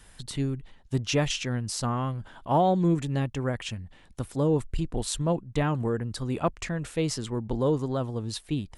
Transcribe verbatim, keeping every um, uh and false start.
The gesture and song all moved in that direction. The flow of people smote downward until the upturned faces were below the level of his feet.